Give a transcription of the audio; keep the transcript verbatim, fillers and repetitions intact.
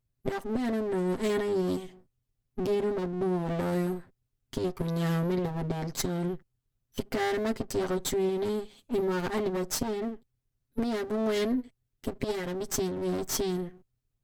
dok bene nongo en aye gedo mabor loyo ki kunyango me lobo del col. I kare ma kityeko cweyone i mwaka alip acel mia abongwen ki pyera abicel wiye acel.